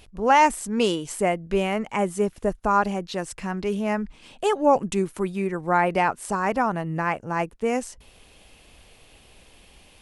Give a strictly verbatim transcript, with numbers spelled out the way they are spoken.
"Bless me," said Ben, as if the thought had just come to him. "It won't do for you to ride outside on a night like this."